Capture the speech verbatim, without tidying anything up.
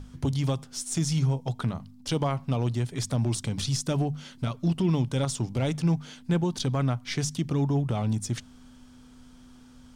podívat z cizího okna. Třeba na lodě v istanbulském přístavu, na útulnou terasu v Brightonu nebo třeba na šestiproudou dálnici v